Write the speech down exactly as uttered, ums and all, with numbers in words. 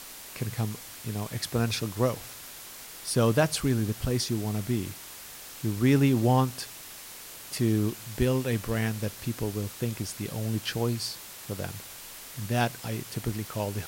can come, you know, exponential growth. So that's really the place you want to be. You really want to build a brand that people will think is the only choice for them. And that I typically call the